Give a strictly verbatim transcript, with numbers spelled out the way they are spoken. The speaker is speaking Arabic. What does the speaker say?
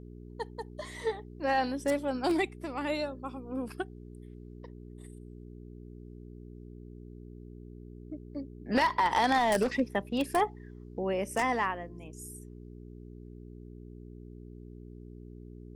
لا انا شايفه ان انا اجتماعيه ومحبوبه. لا انا روحي خفيفه وسهله على الناس.